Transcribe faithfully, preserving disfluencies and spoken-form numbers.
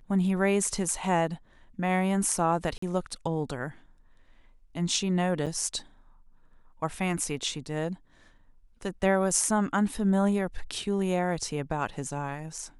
When he raised his head, Marian saw that he looked older, and she noticed, or fancied she did, that there was some unfamiliar peculiarity about his eyes.